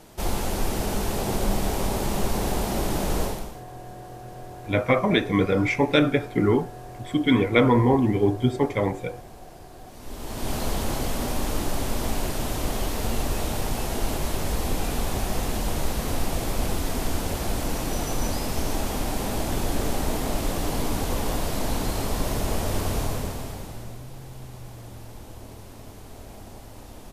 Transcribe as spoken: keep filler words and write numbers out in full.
La parole est à Madame Chantal Berthelot, pour soutenir l'amendement numéro deux cent quarante-sept.